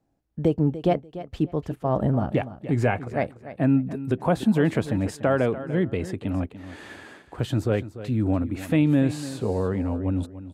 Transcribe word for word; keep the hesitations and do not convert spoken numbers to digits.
they can get people to fall in love. Yeah, exactly. Right. And the questions are interesting. They start out very basic, you know, like questions like, do you want to be famous? Or, you know, when